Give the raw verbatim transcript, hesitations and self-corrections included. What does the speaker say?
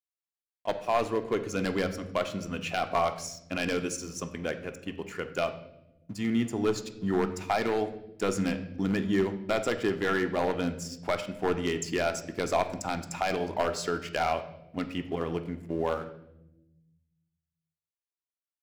I'll pause real quick because I know we have some questions in the chat box, and I know this is something that gets people tripped up. Do you need to list your title? Doesn't it limit you? That's actually a very relevant question for the A T S, because oftentimes titles are searched out when people are looking for